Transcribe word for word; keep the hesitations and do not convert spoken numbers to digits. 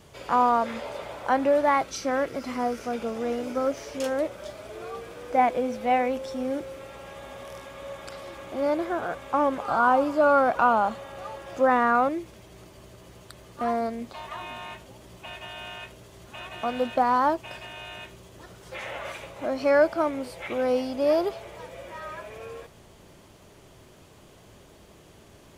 Um, under that shirt, it has like a rainbow shirt that is very cute. And then her um eyes are uh brown, and on the back, her hair comes braided.